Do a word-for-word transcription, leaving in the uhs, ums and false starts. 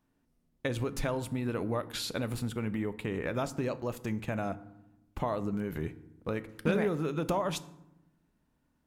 is what tells me that it works and everything's going to be okay. And that's the uplifting kind of part of the movie. Like, the, right. you know, the, the daughter's